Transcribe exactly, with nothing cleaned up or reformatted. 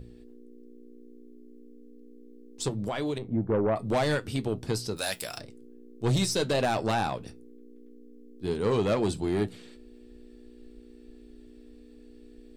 So why wouldn't you go up? Why aren't people pissed at that guy? Well, he said that out loud. That, oh, that was weird.